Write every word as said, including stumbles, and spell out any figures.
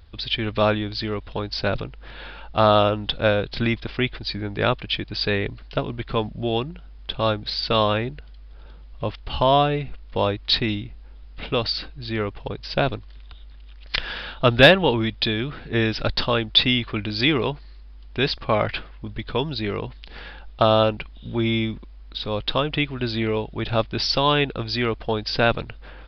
substitute a value of zero point seven, and uh, to leave the frequency and the amplitude the same, that would become one times sine of pi by t plus zero point seven. And then what we'd do is at time t equal to zero, this part would become zero, and we so at time t equal to zero we'd have the sine of zero point seven,